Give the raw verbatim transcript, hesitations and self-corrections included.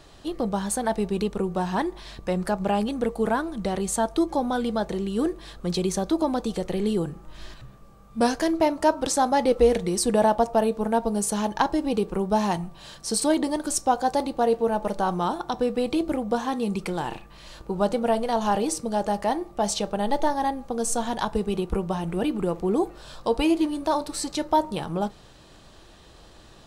Ini pembahasan A P B D perubahan, Pemkab Merangin berkurang dari satu koma lima triliun menjadi satu koma tiga triliun. Bahkan Pemkab bersama D P R D sudah rapat paripurna pengesahan A P B D perubahan. Sesuai dengan kesepakatan di paripurna pertama, A P B D perubahan yang digelar. Bupati Merangin Al-Haris mengatakan, pasca penandatanganan pengesahan A P B D perubahan dua ribu dua puluh, O P D diminta untuk secepatnya melakukan